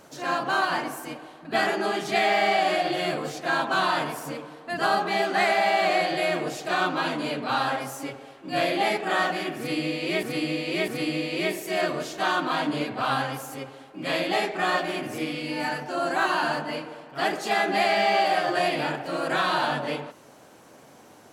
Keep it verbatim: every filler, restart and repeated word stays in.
Шкабарці, бернужелі у шкабарці, добілелі у шкамані барці, гейлей правір дзі, дзі, дзі, у шкамані барці, гейлей правір дзі, артуради, карчамелей артуради.